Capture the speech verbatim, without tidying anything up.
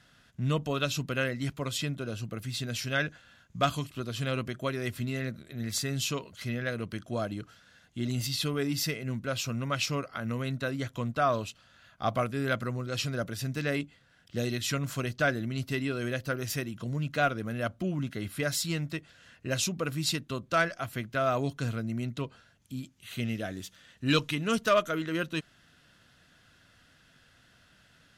no podrá superar el diez por ciento de la superficie nacional bajo explotación agropecuaria definida en el, en el Censo General Agropecuario. Y el inciso B dice, en un plazo no mayor a noventa días contados a partir de la promulgación de la presente ley, la Dirección Forestal del Ministerio deberá establecer y comunicar de manera pública y fehaciente la superficie total afectada a bosques de rendimiento y generales. Lo que no estaba Cabildo Abierto